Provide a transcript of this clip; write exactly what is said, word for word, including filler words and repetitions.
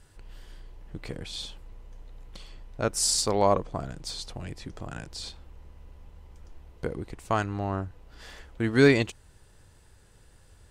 Who cares? That's a lot of planets. twenty-two planets. Bet we could find more. We really int